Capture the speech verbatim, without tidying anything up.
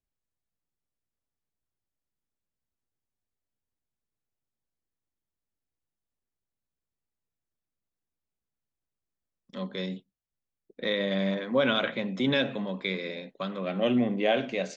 Ok. Eh, bueno, Argentina como que cuando ganó el Mundial, que hace